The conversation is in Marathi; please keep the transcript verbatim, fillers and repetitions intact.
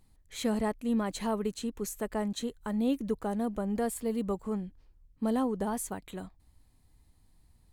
शहरातली माझ्या आवडीची पुस्तकांची अनेक दुकानं बंद असलेली बघून मला उदास वाटलं.